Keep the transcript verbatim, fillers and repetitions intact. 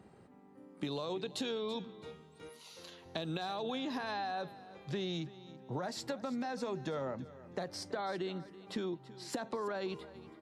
below the tube. And now we have the rest of the mesoderm that's starting to separate